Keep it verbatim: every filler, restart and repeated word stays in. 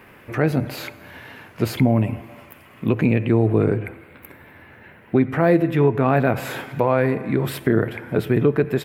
presence this morning, looking at your word. We pray that you will guide us by your Spirit as we look at this